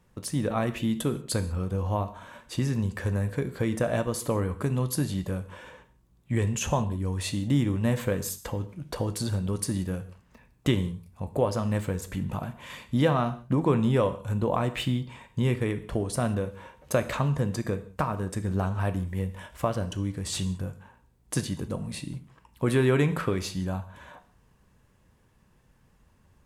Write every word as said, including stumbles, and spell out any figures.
我自己的 I P 做整合的话，其实你可能可可以在 Apple Store 有更多自己的原创的游戏，例如 Netflix 投投资很多自己的电影，挂上 Netflix 品牌一样啊。如果你有很多 I P， 你也可以妥善的在 content 这个大的这个蓝海里面发展出一个新的自己的东西，我觉得有点可惜啦。